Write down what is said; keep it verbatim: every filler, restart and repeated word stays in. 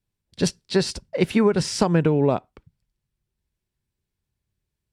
Just, just if you were to sum it all up,